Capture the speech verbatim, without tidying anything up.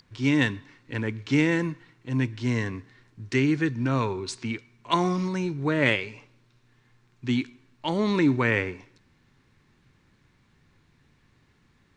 Again and again and again, David knows the only way, the only way